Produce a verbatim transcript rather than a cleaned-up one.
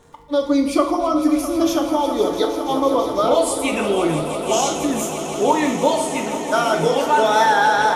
Ne koyayım, şaka mantrisinde şaka alıyor. Yapma bak lan. Ghost yedim o oyun. Artist. Oyun Ghost yedim. Ha Ghost bu ha.